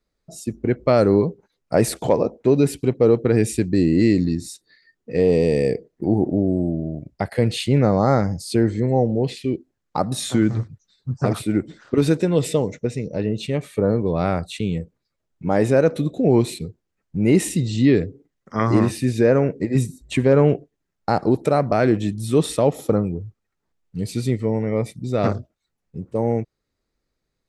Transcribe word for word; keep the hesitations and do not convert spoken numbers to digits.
se preparou, a escola toda se preparou para receber eles. É, o, o- a cantina lá serviu um almoço absurdo, absurdo. Pra você ter noção, tipo assim, a gente tinha frango lá, tinha, mas era tudo com osso. Nesse dia, Aham. eles fizeram, eles tiveram a- o trabalho de desossar o frango. Isso assim foi um negócio bizarro. Então,